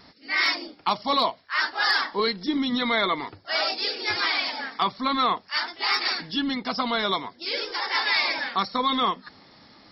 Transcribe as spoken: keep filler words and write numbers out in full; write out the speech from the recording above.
Nani. Afolo. Afolo. O jimi nyema yalama. O jimi nyema yalama. Aflana. Aflana. Jimi nkasama yalama. Jimi nkasama yalama. Asabana.